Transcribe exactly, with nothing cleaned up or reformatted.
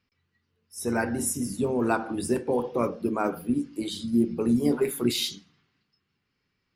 C'est la décision la plus importante de ma vie et j'y ai bien réfléchi.